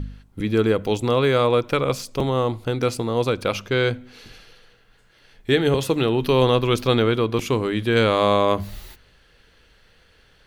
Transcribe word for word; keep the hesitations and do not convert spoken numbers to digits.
videli a poznali, ale teraz to má Henderson naozaj ťažké. Je mi ho osobne ľúto, na druhej strane vedel, do čoho ide a